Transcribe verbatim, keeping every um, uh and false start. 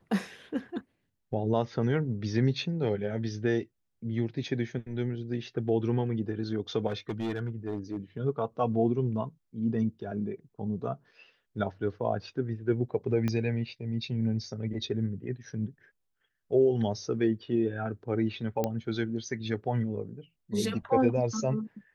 Vallahi sanıyorum bizim için de öyle ya. Biz de bir yurt içi düşündüğümüzde işte Bodrum'a mı gideriz yoksa başka bir yere mi gideriz diye düşünüyorduk. Hatta Bodrum'dan iyi denk geldi konuda. Laf lafı açtı. Biz de bu kapıda vizeleme işlemi için Yunanistan'a geçelim mi diye düşündük. O olmazsa belki eğer para işini falan çözebilirsek Japonya olabilir. Böyle dikkat Japon edersen